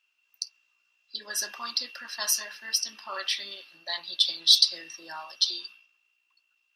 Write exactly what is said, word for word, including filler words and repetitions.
He was appointed professor first in poetry, and then he changed to theology.